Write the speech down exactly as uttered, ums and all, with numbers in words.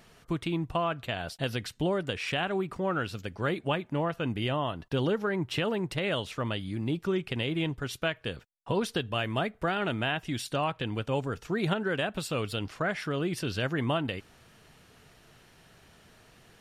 Poutine Podcast has explored the shadowy corners of the Great White North and beyond, delivering chilling tales from a uniquely Canadian perspective. Hosted by Mike Brown and Matthew Stockton with over three hundred episodes and fresh releases every Monday.